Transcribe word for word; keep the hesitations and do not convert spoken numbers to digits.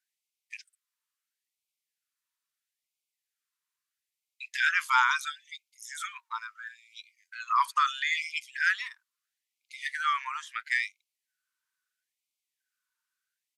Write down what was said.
انت عارف عايز اقول لك زيزو، انا ب- الافضل ليه يجي في الاهلي، كده كده هو ملوش مكان.